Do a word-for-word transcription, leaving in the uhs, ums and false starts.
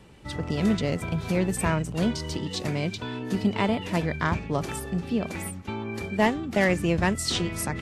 with the images and hear the sounds linked to each image, you can edit how your app looks and feels. Then there is the Events Sheet section.